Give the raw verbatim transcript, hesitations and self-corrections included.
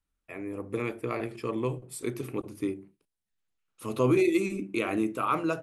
يعني ربنا ما يكتب عليك ان شاء الله سقطت في مادتين، فطبيعي يعني تعاملك